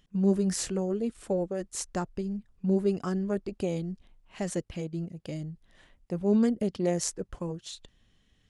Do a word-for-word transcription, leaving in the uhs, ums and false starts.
moving slowly forward, stopping, moving onward again, hesitating again. The woman at last approached.